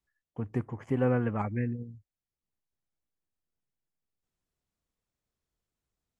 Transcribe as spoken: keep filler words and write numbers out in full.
كنت الكوكتيل انا اللي بعمله.